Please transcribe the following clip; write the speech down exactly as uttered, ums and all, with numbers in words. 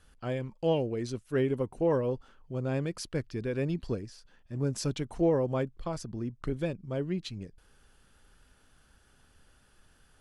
I am always afraid of a quarrel when I am expected at any place, and when such a quarrel might possibly prevent my reaching it.